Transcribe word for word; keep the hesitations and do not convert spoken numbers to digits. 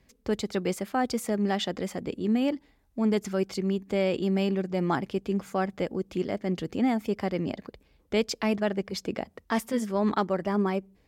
Tot ce trebuie să faci e să-mi lași adresa de e-mail, unde îți voi trimite e-mail-uri de marketing foarte utile pentru tine în fiecare miercuri. Deci ai doar de câștigat. Astăzi vom aborda mai